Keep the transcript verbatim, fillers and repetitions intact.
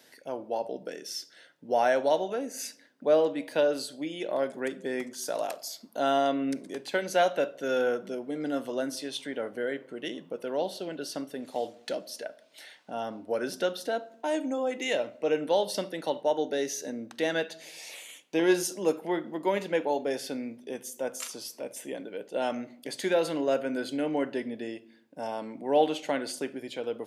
a wobble base. Why a wobble base? Well, because we are great big sellouts. Um, it turns out that the, the women of Valencia Street are very pretty, but they're also into something called dubstep. Um, what is dubstep? I have no idea, but it involves something called wobble bass, and damn it, there is, look, we're, we're going to make wobble bass, and it's, that's just, that's the end of it. Um, it's two thousand eleven, there's no more dignity. Um, we're all just trying to sleep with each other before